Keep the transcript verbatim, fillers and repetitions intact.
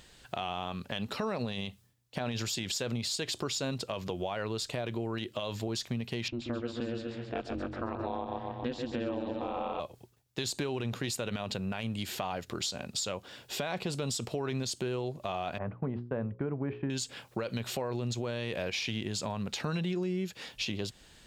Um, and currently, counties receive seventy-six percent of the wireless category of voice communication services. That's under current law. This bill, uh, this bill would increase that amount to ninety-five percent. So F A C has been supporting this bill, uh, and we send good wishes Representative McFarland's way as she is on maternity leave. She has